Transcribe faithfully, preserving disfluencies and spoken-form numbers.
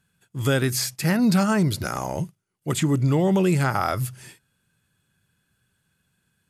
that it's ten times now what you would normally have